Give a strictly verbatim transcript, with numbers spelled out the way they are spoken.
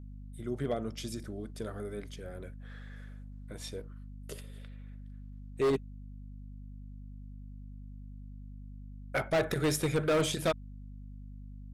I lupi vanno uccisi tutti, una cosa del genere. Eh sì. E a parte queste che abbiamo citato.